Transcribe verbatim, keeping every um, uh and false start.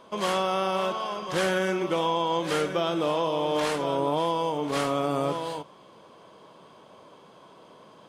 آمد هنگام بلا آمد.